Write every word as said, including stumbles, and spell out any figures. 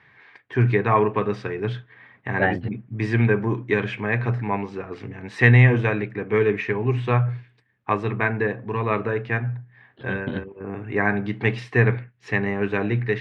Türkiye'de Avrupa'da sayılır. Yani Bence. bizim, bizim de bu yarışmaya katılmamız lazım. Yani seneye özellikle böyle bir şey olursa hazır ben de buralardayken e, yani gitmek isterim. Seneye özellikle